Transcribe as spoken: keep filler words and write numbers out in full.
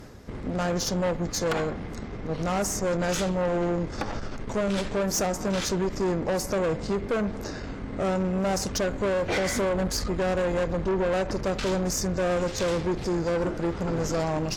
najviše moguće od nas. Ne znamo u kojim sastavima će biti ostale ekipe. Nas očekuje posle Olimpijskih igara jedno dugo leto, tako da mislim da će ovo biti dobre pripreme za ono